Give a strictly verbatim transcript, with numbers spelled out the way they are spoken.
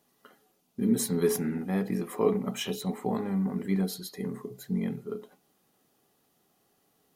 Wir müssen wissen, wer diese Folgenabschätzung vornehmen und wie das System funktionieren wird.